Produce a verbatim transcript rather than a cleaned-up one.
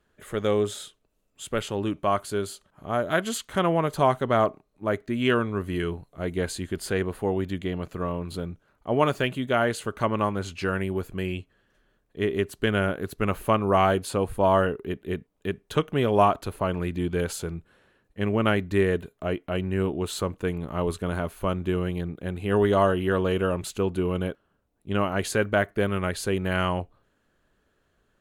for those special loot boxes. I, I just kind of want to talk about like the year in review, I guess you could say, before we do Game of Thrones. And I want to thank you guys for coming on this journey with me. It, it's been a it's been a fun ride so far. It it it took me a lot to finally do this, and and when I did, I, I knew it was something I was going to have fun doing, and, and here we are a year later, I'm still doing it. You know, I said back then and I say now,